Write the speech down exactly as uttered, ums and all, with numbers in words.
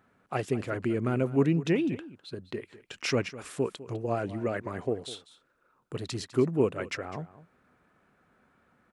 "I think I be a man of wood indeed," said Dick, "to trudge afoot the while you ride my horse. But it is good wood, I trow."